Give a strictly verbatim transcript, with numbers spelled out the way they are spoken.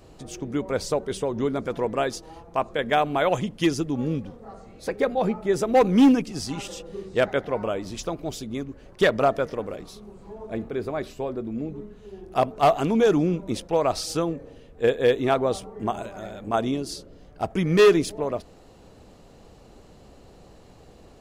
Descobriu pressar o pessoal de olho na Petrobras para pegar a maior riqueza do mundo. Isso aqui é a maior riqueza, a maior mina que existe é a Petrobras. Estão conseguindo quebrar a Petrobras, a empresa mais sólida do mundo, a, a, a número um em exploração é, é, em águas ma, marinhas, a primeira em exploração.